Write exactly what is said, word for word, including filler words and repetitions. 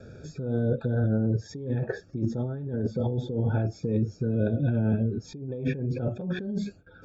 uh, C X design also has its uh, uh, simulations of functions.